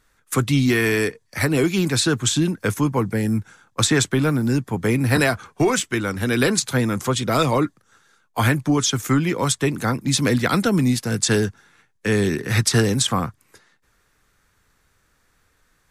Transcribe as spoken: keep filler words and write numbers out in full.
Fordi øh, han er jo ikke en, der sidder på siden af fodboldbanen og ser spillerne nede på banen. Han er hovedspilleren, han er landstræneren for sit eget hold, og han burde selvfølgelig også dengang, ligesom alle de andre minister, have taget, øh, have taget ansvar.